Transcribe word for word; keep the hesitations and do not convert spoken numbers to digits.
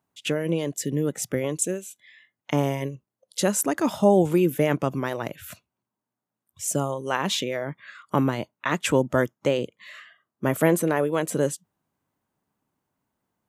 journey into new experiences, and just like a whole revamp of my life. So last year, on my actual birth date, my friends and I, we went to this